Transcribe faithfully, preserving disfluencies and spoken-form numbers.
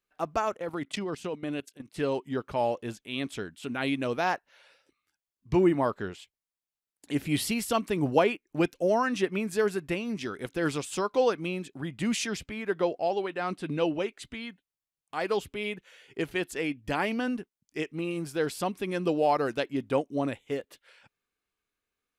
about every two or so minutes until your call is answered. So now you know that. Buoy markers. If you see something white with orange, it means there's a danger. If there's a circle, it means reduce your speed or go all the way down to no wake speed, idle speed. If it's a diamond, it means there's something in the water that you don't want to hit.